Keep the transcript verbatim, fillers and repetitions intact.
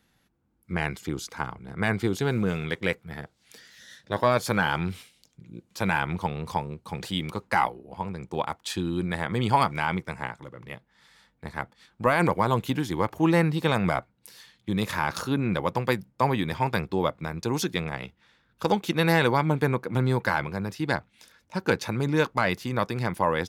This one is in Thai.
แมนฟิลด์ทาวน์นะแมนฟิลด์ที่เป็นเมืองเล็กๆนะฮะแล้วก็สนามสนามของของของทีมก็เก่าห้องแต่งตัวอับชื้นนะฮะไม่มีห้องอาบน้ำอีกต่างหากอะไรแบบเนี้ยนะครับไบรอันบอกว่าลองคิดดูสิว่าผู้เล่นที่กำลังแบบอยู่ในขาขึ้นแต่ว่าต้องไปต้องไปอยู่ในห้องแต่งตัวแบบนั้นจะรู้สึกยังไงเขาต้องคิดแน่ๆเลยว่ามันเป็นมันมีโอกาสเหมือนกันนะที่แบบถ้าเกิดฉันไม่เลือกไปที่ Nottingham Forest